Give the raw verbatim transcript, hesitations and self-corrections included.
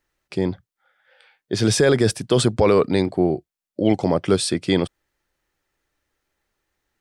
Ja sille selkeästi tosi paljon niin kuin ulkomaat lössiä kiinnostaa.